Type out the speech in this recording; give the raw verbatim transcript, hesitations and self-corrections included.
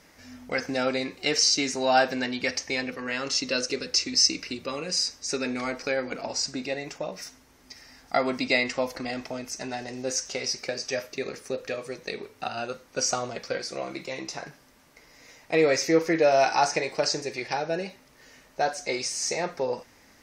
Worth noting, if she's alive and then you get to the end of a round, she does give a two C P bonus, so the Nord player would also be getting twelve. Or would be getting twelve command points, and then in this case, because Jeff Dealer flipped over, they uh, the, the Salamite players would only be getting ten. Anyways, feel free to ask any questions if you have any. That's a sample